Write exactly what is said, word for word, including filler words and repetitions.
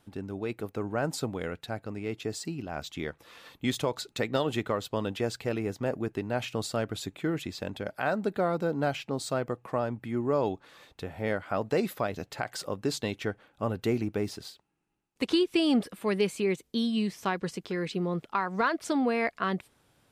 in the wake of the ransomware attack on the H S E last year. Newstalk's technology correspondent Jess Kelly has met with the National Cyber Security Centre and the Garda National Cyber Crime Bureau to hear how they fight attacks of this nature on a daily basis. The key themes for this year's E U Cybersecurity Month are ransomware and